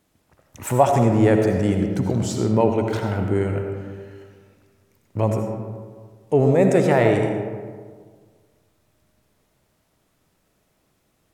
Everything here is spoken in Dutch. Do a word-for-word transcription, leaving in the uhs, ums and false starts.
verwachtingen die je hebt en die in de toekomst mogelijk gaan gebeuren. Want op het moment dat jij